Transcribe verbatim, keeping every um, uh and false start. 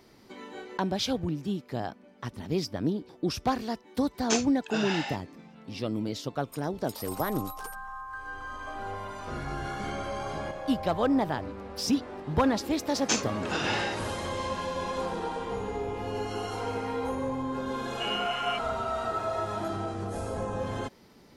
Amb això vull dir que, a través de mi, us parla tota una comunitat. Jo només sóc el clau del seu vano. I que bon Nadal! Sí, bones festes a tothom!